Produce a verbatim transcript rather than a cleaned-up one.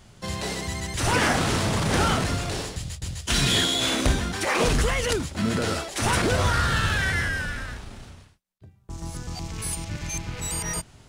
無駄だ。